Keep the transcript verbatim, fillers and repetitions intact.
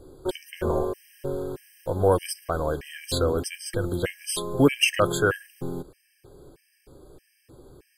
or more final idea. So it's going to be wood structure.